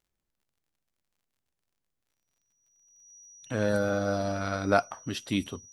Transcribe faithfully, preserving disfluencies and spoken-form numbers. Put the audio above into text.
آه لا، مش تيتو.